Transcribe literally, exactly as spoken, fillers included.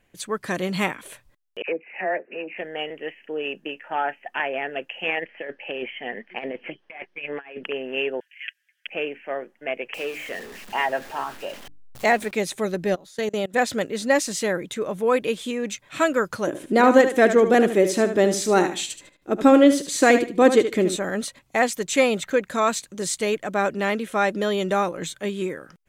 were cut in half. It's hurt me tremendously because I am a cancer patient, and it's affecting my being able to pay for medications out of pocket. Advocates for the bill say the investment is necessary to avoid a huge hunger cliff now that federal benefits have been slashed. Opponents cite budget concerns, as the change could cost the state about ninety-five million dollars a year.